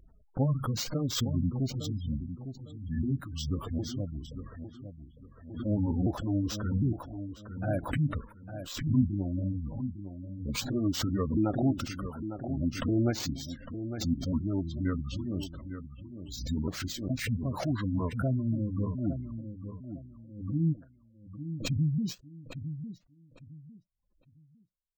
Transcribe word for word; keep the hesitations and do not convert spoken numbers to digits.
Парк остался далеко позади, лег вздохнул свободно. Он рухнул на скамью, а Питер спрыгнул на нее, устроился рядом на корточках, начал насесть и поднял взгляд к звездам, сделавшись очень похожим на каменную гору. Тебе есть? Тебе есть?